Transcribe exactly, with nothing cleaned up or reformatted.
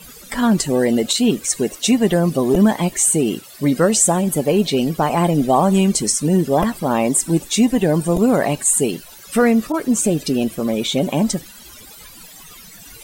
Contour in the cheeks with Juvederm Voluma X C. Reverse signs of aging by adding volume to smooth laugh lines with Juvederm Volure X C. For important safety information and to